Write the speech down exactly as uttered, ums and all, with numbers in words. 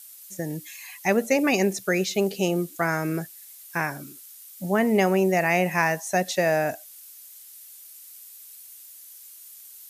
And I would say my inspiration came from um, one, knowing that I had had such a